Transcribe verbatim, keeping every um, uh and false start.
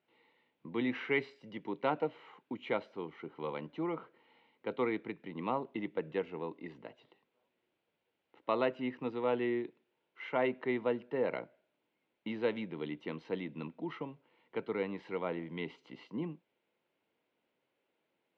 Были шесть депутатов, участвовавших в авантюрах, которые предпринимал или поддерживал издатель. В палате их называли «шайкой Вольтера» и завидовали тем солидным кушам, которые они срывали вместе с ним